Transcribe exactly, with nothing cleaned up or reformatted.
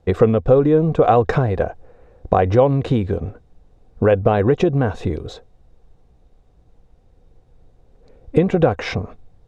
From Napoleon to Al-Qaeda by John Keegan. Read by Richard Matthews. Introduction.